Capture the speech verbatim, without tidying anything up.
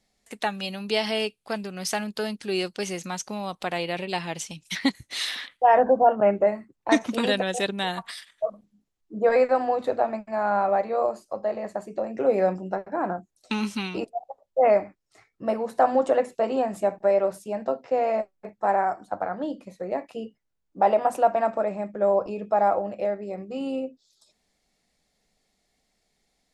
Que también un viaje cuando uno está en un todo incluido, pues es más como para ir a relajarse, Claro, totalmente. Aquí para no hacer nada. yo he ido mucho también a varios hoteles, así todo incluido en Punta Cana. Ujú. Y realmente me gusta mucho la experiencia, pero siento que para, o sea, para mí, que soy de aquí, vale más la pena, por ejemplo, ir para un Airbnb